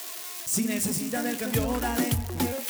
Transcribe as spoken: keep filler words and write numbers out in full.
Si necesitas del cambio, dale.